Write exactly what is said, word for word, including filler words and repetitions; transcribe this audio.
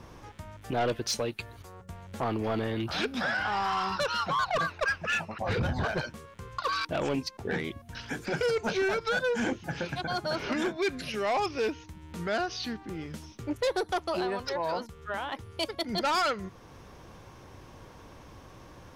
Not if it's like on one end. Uh... That one's great. Who drew this? Who would draw this masterpiece? I wonder if it was Brian. Not